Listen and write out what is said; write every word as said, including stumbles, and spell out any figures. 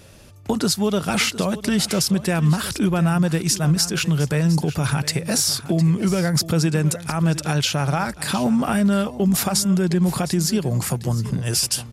Und es wurde rasch deutlich, dass mit der Machtübernahme der islamistischen Rebellengruppe H T S um Übergangspräsident Ahmed al-Sharaa kaum eine umfassende Demokratisierung verbunden ist.